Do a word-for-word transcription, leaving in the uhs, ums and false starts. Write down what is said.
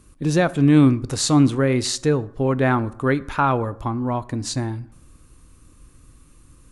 It is afternoon, but the sun's rays still pour down with great power upon rock and sand.